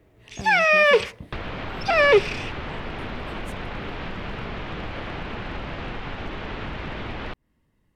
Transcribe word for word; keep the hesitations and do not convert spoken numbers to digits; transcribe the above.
เออนะคะ